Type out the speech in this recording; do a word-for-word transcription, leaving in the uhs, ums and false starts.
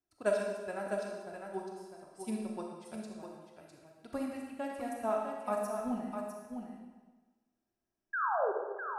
Curajat, speranța și speranța vocea să simt că pot mișca ceva, mișca ceva. După investigația asta, ați spune, ați spune